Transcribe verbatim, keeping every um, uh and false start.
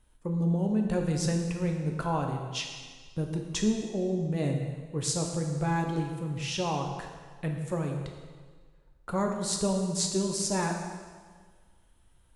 from the moment of his entering the cottage that the two old men were suffering badly from shock and fright. Cardlestone still sat